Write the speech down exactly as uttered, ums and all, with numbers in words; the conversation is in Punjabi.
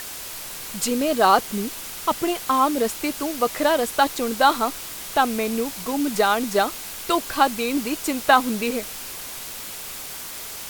ਜੇ ਮੈਂ ਰਾਤ ਨੂੰ ਆਪਣੇ ਆਮ ਰਸਤੇ ਤੋਂ ਵੱਖਰਾ ਰਸਤਾ ਚੁਣਦਾ ਹਾਂ ਤਾਂ ਮੈਨੂੰ ਗੁੰਮ ਜਾਣ ਜਾਂ ਧੋਖਾ ਦੇਣ ਦੀ ਚਿੰਤਾ ਹੁੰਦੀ ਹੈ।